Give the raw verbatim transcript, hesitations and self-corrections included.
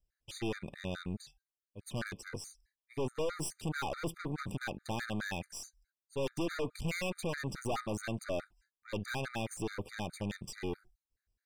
and alternatives. So those cannot, those Pokemon cannot Dynamax. So Ditto can turn into Zamazenta, but Dynamax Ditto cannot turn into